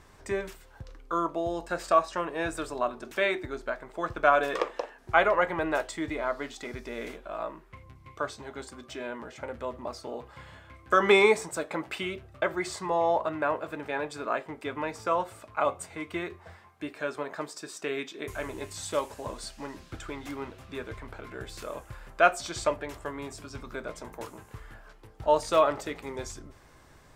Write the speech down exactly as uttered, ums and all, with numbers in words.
active herbal testosterone is. There's a lot of debate that goes back and forth about it. I don't recommend that to the average day-to-day um, person who goes to the gym or is trying to build muscle. For me, since I compete, every small amount of an advantage that I can give myself, I'll take it, because when it comes to stage, it, I mean, it's so close when between you and the other competitors. So that's just something for me specifically that's important. Also, I'm taking this